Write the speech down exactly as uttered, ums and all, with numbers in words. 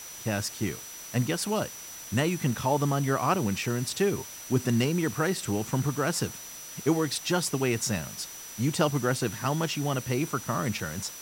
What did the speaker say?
Cast Q. And guess what? Now you can call them on your auto insurance too with the Name Your Price tool from Progressive. It works just the way it sounds. You tell Progressive how much you want to pay for car insurance,